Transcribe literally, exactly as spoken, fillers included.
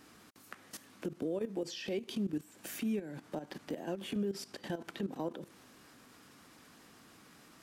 The boy was shaking with fear, but the alchemist helped him out of